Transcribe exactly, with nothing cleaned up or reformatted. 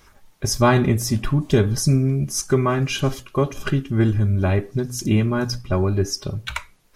Es war ein Institut der Wissensgemeinschaft Gottfried Wilhelm Leibniz, ehemals Blaue Liste.